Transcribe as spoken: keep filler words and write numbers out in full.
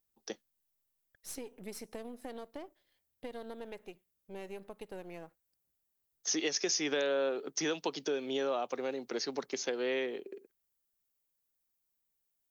Sí, visité un cenote, pero no me metí. Me dio un poquito de miedo. Sí, es que sí da, sí da un poquito de miedo a primera impresión porque se ve